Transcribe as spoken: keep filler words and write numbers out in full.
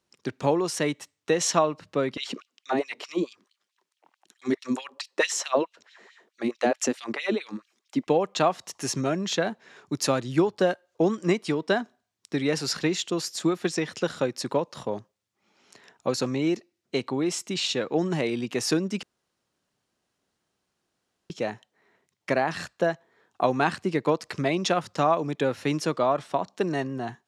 Der Paulus sagt, deshalb beuge ich meine Knie. Und mit dem Wort deshalb meint er das Evangelium. Die Botschaft, dass Menschen, und zwar Juden und Nicht-Juden, durch Jesus Christus zuversichtlich können zu Gott kommen. Also wir egoistischen, unheiligen, sündigen, gerechten, allmächtigen Gott Gemeinschaft haben und wir dürfen ihn sogar Vater nennen.